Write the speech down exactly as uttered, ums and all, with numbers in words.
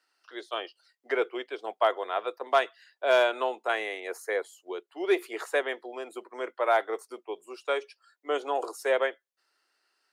inscrições gratuitas, não pagam nada, também uh, não têm acesso a tudo, enfim, recebem pelo menos o primeiro parágrafo de todos os textos, mas não recebem